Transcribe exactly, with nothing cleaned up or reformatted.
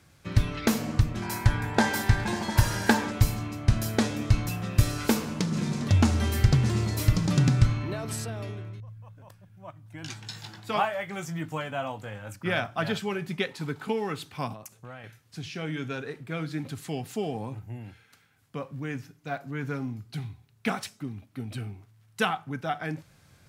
Now the sound. Oh my goodness. So I, I can listen to you play that all day. That's great. Yeah, I yeah. just wanted to get to the chorus part right. to show you that it goes into four four, mm-hmm. but with that rhythm, dum, gat, gun, gun, dum, da, with that end.